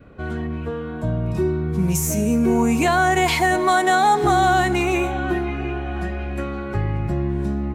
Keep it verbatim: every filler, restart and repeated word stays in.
Misimu ya rehema na amani,